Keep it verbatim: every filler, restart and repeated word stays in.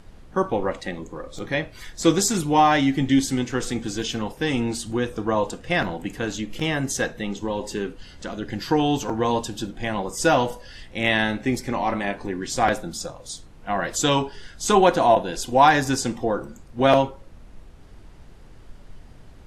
purple rectangle grows, okay? So this is why you can do some interesting positional things with the relative panel, because you can set things relative to other controls or relative to the panel itself, and things can automatically resize themselves. All right, so, so what to all this? Why is this important? Well,